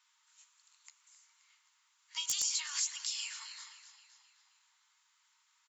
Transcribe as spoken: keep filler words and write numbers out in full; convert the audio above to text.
Найди сериал с Нагиевым.